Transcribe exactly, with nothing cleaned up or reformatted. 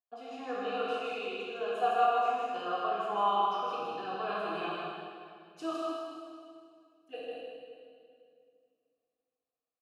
就是没有去就是在办公室死的，或者说出警局的，或者怎么样的。就对。